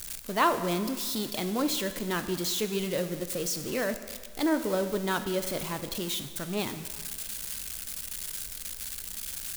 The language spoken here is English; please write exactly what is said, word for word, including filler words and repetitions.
Without wind, heat, and moisture could not be distributed over the face of the earth, and our globe would not be a fit habitation for man.